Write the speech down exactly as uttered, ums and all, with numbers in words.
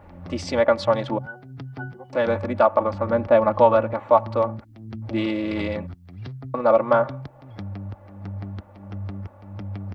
tantissime canzoni sue. La verità, paradossalmente, è una cover che ha fatto di Non per me.